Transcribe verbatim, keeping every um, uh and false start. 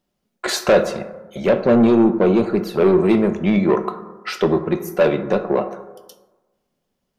Кстати, я планирую поехать в свое время в Нью-Йорк, чтобы представить доклад.